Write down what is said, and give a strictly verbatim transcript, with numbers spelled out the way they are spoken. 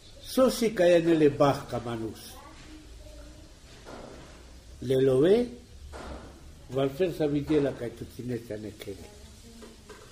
Sosika nele barca manus. Le loe, Valfer sabitie la caitutineta nekele.